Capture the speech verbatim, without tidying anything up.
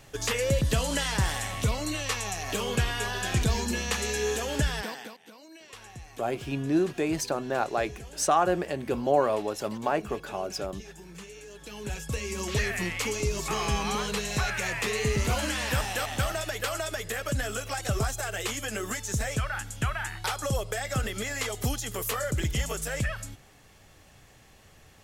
Don't I? Don't I? Don't I? Don't I? Don't I? Right? He knew based on that, like Sodom and Gomorrah was a microcosm. Don't I stay away from twelve money I got big. Don't I? Don't, don't I make, don't I make that, but that look like a lifestyle that even the richest hate. Don't I? Don't I? I blow a bag on Emilio Pucci preferably, give or take. Yeah.